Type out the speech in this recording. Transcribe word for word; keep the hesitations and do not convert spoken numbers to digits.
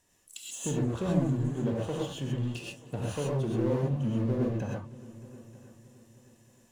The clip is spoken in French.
C'est le préambule de la force publique, la force de l'homme du nouvel État.